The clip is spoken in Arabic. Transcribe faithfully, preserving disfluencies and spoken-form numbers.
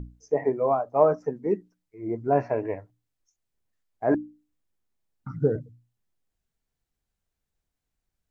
السحر اللي هو تقعد في البيت يجيب لها شغال. قال